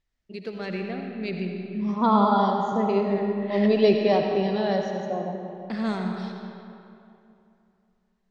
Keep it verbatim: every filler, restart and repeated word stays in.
ये तो मारीना में भी। हाँ सही है, मम्मी लेके आती है ना वैसे सारा। हाँ